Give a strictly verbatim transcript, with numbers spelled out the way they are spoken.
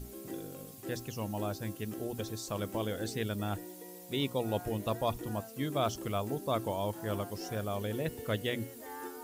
Keskisuomalaisenkin uutisissa oli paljon esillä nämä viikonlopun tapahtumat Jyväskylän Lutako-aukiolla, kun siellä oli letkajenkki